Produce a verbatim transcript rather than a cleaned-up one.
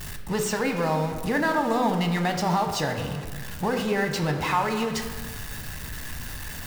With Cerebral, you're not alone in your mental health journey. We're here to empower you to